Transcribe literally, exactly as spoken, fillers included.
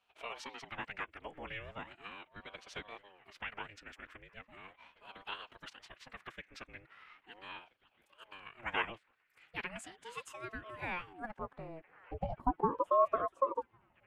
For så ligesom det var dengang det mormor levede, hvor øh, man altså selv havde en spejlet meget international familie. Øh, det var på Østland, så derfor fik den sådan en, en, en revival. Ja, man kan sige, at disse tider, hvor nu har brugt øh,